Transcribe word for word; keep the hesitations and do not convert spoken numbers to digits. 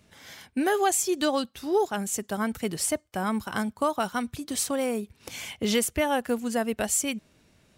Me voici de retour en cette rentrée de septembre encore remplie de soleil. J'espère que vous avez passé